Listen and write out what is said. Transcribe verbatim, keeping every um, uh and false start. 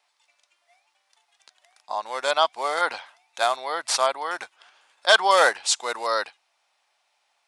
Onward and upward, downward, sideward, Edward, Squidward.